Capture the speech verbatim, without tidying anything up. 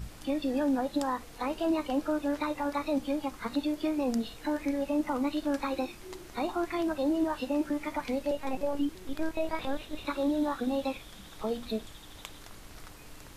きゅうじゅうよんの駅は、体験や健康状態等がせんきゅうひゃくはちじゅうきゅうねんに失踪する以前と同じ状態です。再崩壊の原因は自然風化と推定されており、異常性が消失した原因は不明です。ポイチ。